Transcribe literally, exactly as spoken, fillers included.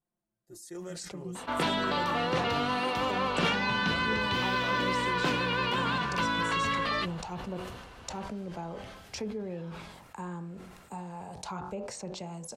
The silver shoes. Talking about, talking about triggering um, uh, topics such as